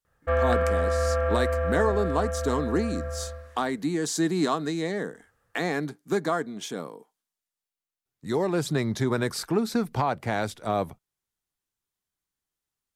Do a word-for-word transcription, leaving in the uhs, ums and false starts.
Podcasts like Marilyn Lightstone Reads, Idea City on the Air, and The Garden Show. You're listening to an exclusive podcast of